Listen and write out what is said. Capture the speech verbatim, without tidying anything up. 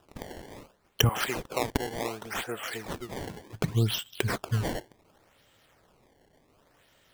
Toffee alcohol surface was discovered.